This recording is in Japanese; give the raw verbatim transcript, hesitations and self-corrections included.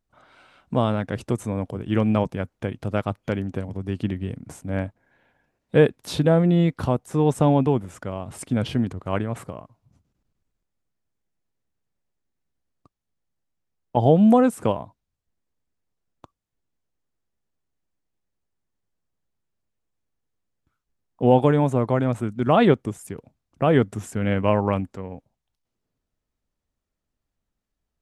まあなんか一つの子でいろんなことやったり戦ったりみたいなことできるゲームですね。え、ちなみにカツオさんはどうですか？好きな趣味とかありますか？あ、ほんまですか？わかります、わかります。で、ライオットっすよ。ライオットっすよね、バロラント。